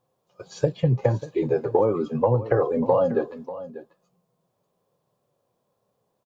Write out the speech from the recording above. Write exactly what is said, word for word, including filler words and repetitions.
with such intensity that the boy was momentarily blinded.